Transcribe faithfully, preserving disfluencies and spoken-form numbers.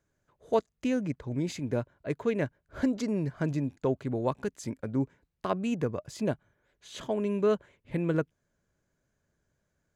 ꯍꯣꯇꯦꯜꯒꯤ ꯊꯧꯃꯤꯁꯤꯡꯗ ꯑꯩꯈꯣꯏꯅ ꯍꯟꯖꯤꯟ ꯍꯟꯖꯤꯟ ꯇꯧꯈꯤꯕ ꯋꯥꯀꯠꯁꯤꯡ ꯑꯗꯨ ꯇꯥꯕꯤꯗꯕ ꯑꯁꯤꯅ ꯁꯥꯎꯅꯤꯡꯕ ꯍꯦꯟꯃꯟꯂꯛ